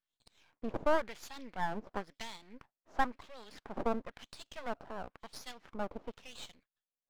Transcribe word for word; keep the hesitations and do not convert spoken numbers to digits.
Before the sundial was banned, some crews performed a particular type of self-notification.